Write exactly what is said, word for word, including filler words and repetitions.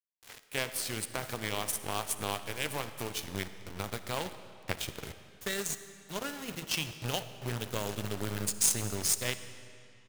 Gabs, she was back on the ice last night and everyone thought she'd win another gold. How'd she do? Fez, not only did she not win the gold in the women's single skate,